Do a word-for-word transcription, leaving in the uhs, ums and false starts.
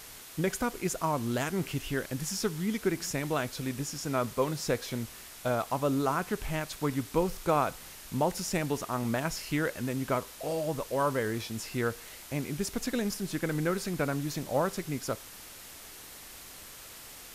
Next up is our Latin kit here, and this is a really good example actually. This is in our bonus section uh, of a larger patch where you both got multi-samples en masse here, and then you got all the aura variations here. And in this particular instance, you're going to be noticing that I'm using aura techniques of